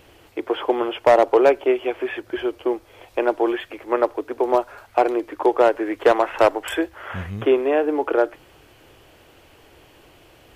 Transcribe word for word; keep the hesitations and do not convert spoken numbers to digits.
υποσχόμενος πάρα πολλά και έχει αφήσει πίσω του ένα πολύ συγκεκριμένο αποτύπωμα αρνητικό κατά τη δικιά μας άποψη. Mm-hmm. Και η Νέα Δημοκρατία